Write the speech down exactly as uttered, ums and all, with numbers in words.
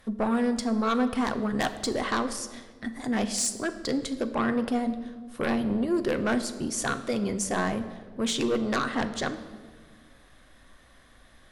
the barn until Mama Cat went up to the house, and then I slipped into the barn again, for I knew there must be something inside where she would not have jumped